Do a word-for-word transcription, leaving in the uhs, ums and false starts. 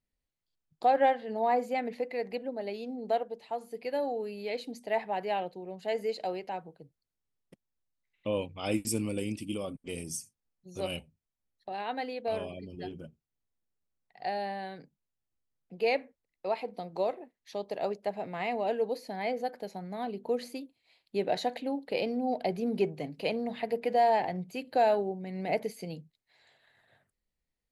قرر ان هو عايز يعمل فكرة تجيب له ملايين ضربة حظ كده ويعيش مستريح بعديها على طول، ومش عايز يعيش او يتعب وكده. اه، عايز الملايين تجيله على الجاهز. بالظبط. تمام. فعمل ايه بقى اه، الراجل عمل ايه ده؟ بقى؟ آه جاب واحد نجار شاطر قوي، اتفق معاه وقال له بص انا عايزك تصنع لي كرسي يبقى شكله كأنه قديم جدا، كأنه حاجة كده انتيكة ومن مئات السنين.